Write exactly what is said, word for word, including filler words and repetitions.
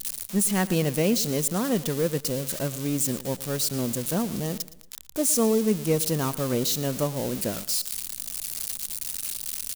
This happy innovation is not a derivative of reason or personal development, but solely the gift and operation of the Holy Ghost.